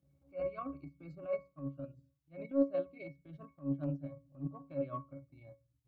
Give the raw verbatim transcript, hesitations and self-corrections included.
Carry out specialised functions, यानी जो cell के स्पेशल फंक्शंस हैं उनको कैरी आउट करती है।